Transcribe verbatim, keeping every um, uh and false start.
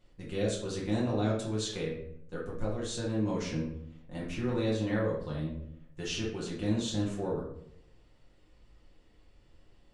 The gas was again allowed to escape, their propellers set in motion, and purely as an aeroplane, the ship was again sent forward.